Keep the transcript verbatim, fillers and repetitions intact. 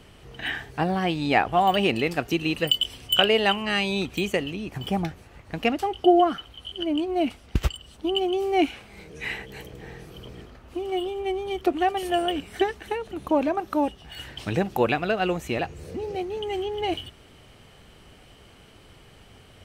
อะไรอ่ะพ่อไม่เห็นเล่นกับจิ๊ดลิดเลยก็เล่นแล้วไงจีเซลลี่ทำแก้มมาทำแก้มไม่ต้องกลัวนี่นี่นี่นี่นี่นี่นี่นี่นี่นี่นี่ตบหน้ามันเลยมันโกรธแล้วมันโกรธมันเริ่มโกรธแล้วมันเริ่มอารมณ์เสียแล้วนี่นี่นี่นี่นี่